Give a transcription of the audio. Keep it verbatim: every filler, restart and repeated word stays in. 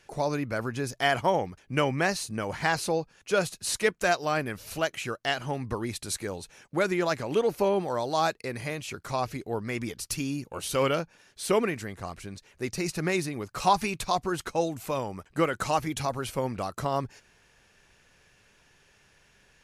quality beverages at home. No mess, no hassle. Just skip that line and flex your at-home barista skills. Whether you like a little foam or a lot, enhance your coffee, or maybe it's tea or soda. So many drink options. They taste amazing with Coffee Toppers Cold Foam. Go to coffee toppers foam dot com.